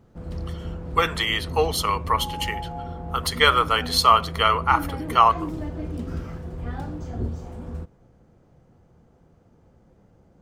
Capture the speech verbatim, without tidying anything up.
Wendy is also a prostitute, and together they decide to go after the Cardinal.